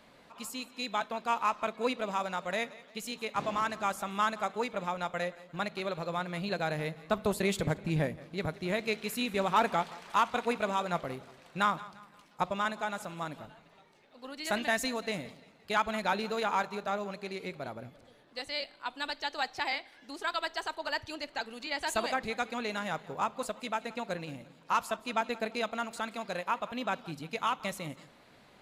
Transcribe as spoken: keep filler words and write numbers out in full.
किसी की बातों का आप पर कोई प्रभाव ना पड़े, किसी के अपमान का सम्मान का कोई प्रभाव ना पड़े, मन केवल भगवान में ही लगा रहे, तब तो श्रेष्ठ भक्ति है। ये भक्ति है कि किसी व्यवहार का आप पर कोई प्रभाव ना पड़े, ना अपमान का ना सम्मान का। गुरुजी संत ऐसे ही होते हैं कि आप उन्हें गाली दो या आरती उतारो, उनके लिए एक बराबर है। जैसे अपना बच्चा तो अच्छा है, दूसरा का बच्चा सबको गलत क्यों दिखता गुरुजी? ऐसा सबका ठेका क्यों लेना है आपको? आपको सबकी बातें क्यों करनी है? आप सबकी बातें करके अपना नुकसान क्यों कर रहे हैं? आप अपनी बात कीजिए कि आप कैसे हैं।